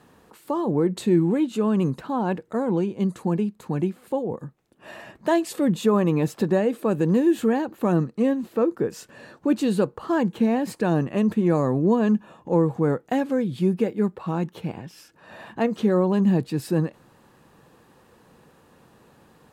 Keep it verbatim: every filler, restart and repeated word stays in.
forward to rejoining Todd early in twenty twenty-four. Thanks for joining us today for the News Wrap from In Focus, which is a podcast on N P R One or wherever you get your podcasts. I'm Carolyn Hutchison.